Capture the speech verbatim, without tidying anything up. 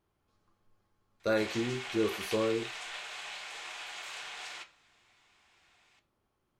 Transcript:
Thank you, just the same.